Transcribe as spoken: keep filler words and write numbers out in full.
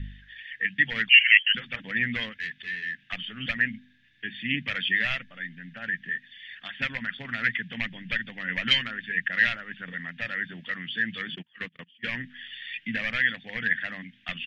El tipo de lo está poniendo este, absolutamente sí para llegar, para intentar este, hacerlo mejor una vez que toma contacto con el balón, a veces descargar, a veces rematar, a veces buscar un centro, a veces buscar otra opción. Y la verdad que los jugadores dejaron absolutamente